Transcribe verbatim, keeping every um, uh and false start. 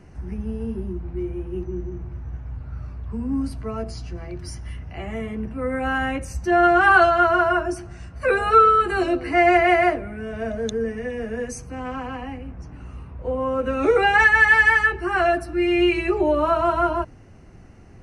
Gleaming, whose broad stripes and bright stars through the perilous fight o'er the ramparts we walk.